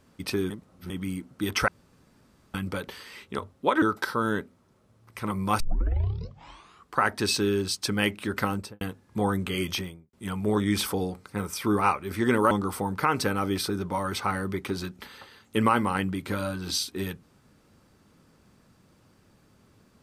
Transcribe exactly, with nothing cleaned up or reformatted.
to maybe be a trend. But, you know, what are your current kind of must practices to make your content more engaging, you know, more useful kind of throughout? If you're going to write longer form content, obviously the bar is higher because it, in my mind, because it